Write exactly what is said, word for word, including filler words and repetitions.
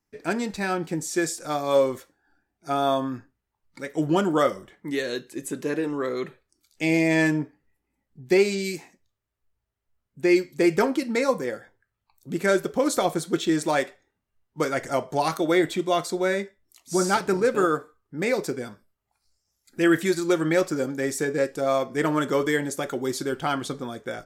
Onion Town consists of um, like a one road. Yeah, it's a dead end road. And they they they don't get mail there because the post office, which is like but like a block away or two blocks away, will not deliver mail to them. They refuse to deliver mail to them. They said that uh, they don't want to go there and it's like a waste of their time or something like that.